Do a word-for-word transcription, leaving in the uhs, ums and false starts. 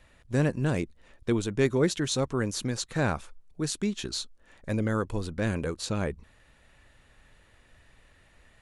Then at night, there was a big oyster supper in Smith's Caff, with speeches, and the Mariposa Band outside.